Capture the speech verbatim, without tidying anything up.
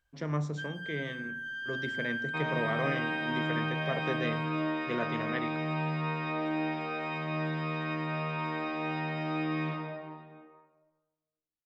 mucha más sazón que en los diferentes que probaron en, en diferentes partes de, de Latinoamérica.